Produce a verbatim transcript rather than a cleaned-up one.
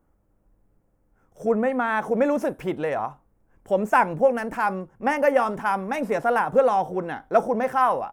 คุณไม่มาคุณไม่รู้สึกผิดเลยเหรอผมสั่งพวกนั้นทำแม่งก็ยอมทำแม่งเสียสละเพื่อรอคุณอ่ะแล้วคุณไม่เข้าอ่ะ